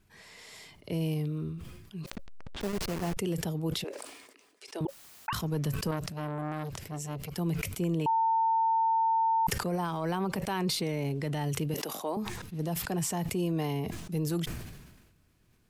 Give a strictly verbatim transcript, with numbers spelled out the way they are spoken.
אני חושבת שהגעתי לתרבות שפתאום הרבה דתות ואמונות, וזה פתאום הקטין לי את כל העולם הקטן שגדלתי בתוכו, ודווקא נסעתי עם בן זוג